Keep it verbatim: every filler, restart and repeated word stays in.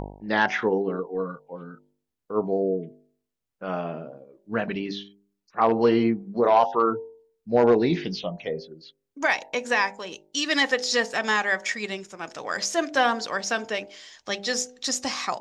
natural or, or, or herbal uh, remedies probably would offer more relief in some cases. Right, exactly. Even if it's just a matter of treating some of the worst symptoms or something, like just just to help.